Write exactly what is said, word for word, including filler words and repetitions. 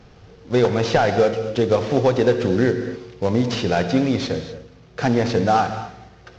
为我们下一个这个复活节的主日，我们一起来经历神，看见神的爱。